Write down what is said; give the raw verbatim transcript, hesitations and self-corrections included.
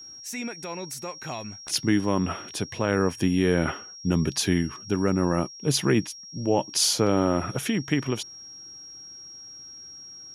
see mcdonalds dot com. Let's move on to Player of the Year number two, the runner-up. Let's read what uh, a few people have